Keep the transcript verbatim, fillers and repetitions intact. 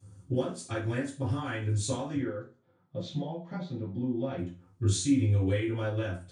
Once I glanced behind and saw the earth, a small crescent of blue light, receding away to my left.